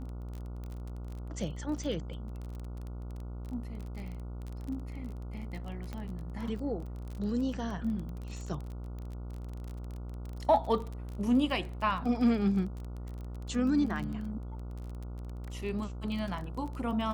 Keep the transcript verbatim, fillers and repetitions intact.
성체, 성체일 때. 성체일 때, 성체일 때 내 발로 서 있는다. 그리고 무늬가 음. 있어. 어, 어, 무늬가 있다. 응, 응, 응. 줄무늬는 아니야. 음, 줄무늬는 아니고 그러면